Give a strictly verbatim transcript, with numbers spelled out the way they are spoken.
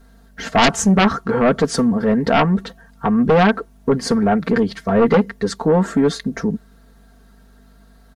Schwarzenbach gehörte zum Rentamt Amberg und zum Landgericht Waldeck des Kurfürstentums.